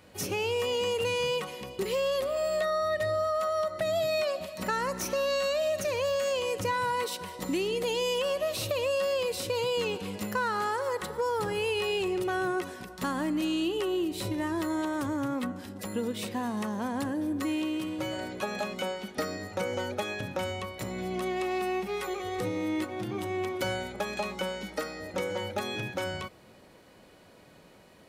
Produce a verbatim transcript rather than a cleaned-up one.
প্রসাদে